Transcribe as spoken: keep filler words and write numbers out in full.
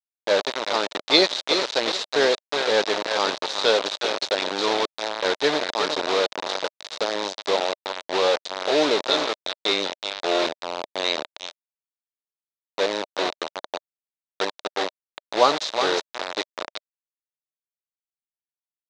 There are different kinds of gifts, but the same Spirit. There are different kinds of service, but the same Lord. There are different kinds of workings, but the same God works all of them in all men. Very important principle. One Spirit, different.